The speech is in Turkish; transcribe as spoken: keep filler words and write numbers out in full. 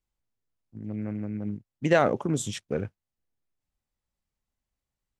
Nım nım nım nım. Bir daha okur musun şıkları?